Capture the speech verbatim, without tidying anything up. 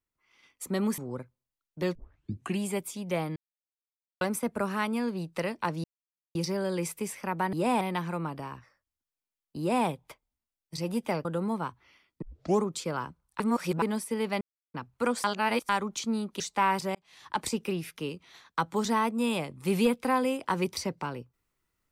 Jsme mu svůr. Byl uklízecí den. Kolem se proháněl vítr a vířil listy schrabané je na hromadách. Jét, ředitel domova, poručila, a v mochy vynosili ven na prosalary a ručníky, štáře a přikrývky a pořádně je vyvětrali a vytřepali.